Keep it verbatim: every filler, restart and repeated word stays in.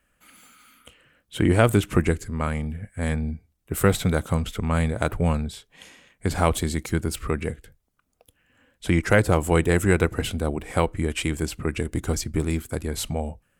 So you have this project in mind, and the first thing that comes to mind at once is how to execute this project. So you try to avoid every other person that would help you achieve this project because you believe that you're small.